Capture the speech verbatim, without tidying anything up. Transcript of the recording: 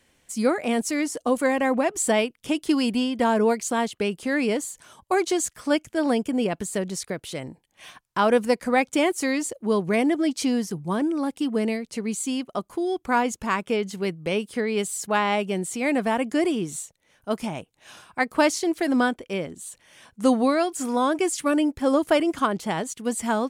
your answers over at our website, k q e d dot org slash Bay Curious, or just click the link in the episode description. Out of the correct answers, we'll randomly choose one lucky winner to receive a cool prize package with Bay Curious swag and Sierra Nevada goodies. Okay, our question for the month is, the world's longest-running pillow fighting contest was held